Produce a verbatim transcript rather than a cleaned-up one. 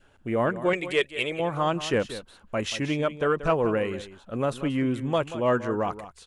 We aren't going to get any more Han ships by shooting up their repeller rays unless we use much larger rockets.